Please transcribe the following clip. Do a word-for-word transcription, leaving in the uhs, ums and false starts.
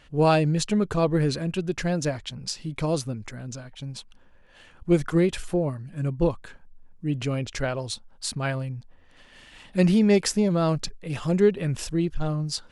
Why, Mister Micawber has entered the transactions, he calls them transactions, with great form in a book, rejoined Traddles, smiling, and he makes the amount a hundred and three pounds,